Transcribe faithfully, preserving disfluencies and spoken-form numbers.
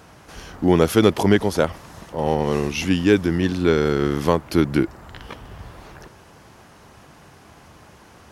où on a fait notre premier concert en juillet deux mille vingt-deux.